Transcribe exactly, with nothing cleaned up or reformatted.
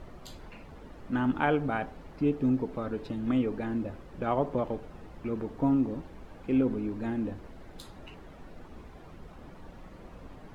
Nam Albert tye tung kupoto ceng me Uganda dok opoko lobo Congo ki lobo Uganda.